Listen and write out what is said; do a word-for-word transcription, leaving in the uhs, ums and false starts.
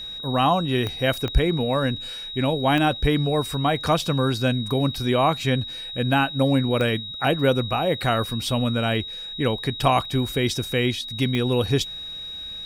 around, you have to pay more. And, you know, why not pay more for my customers than going to the auction and not knowing what I, I'd rather buy a car from someone that I, you know, could talk to face to face, to give me a little history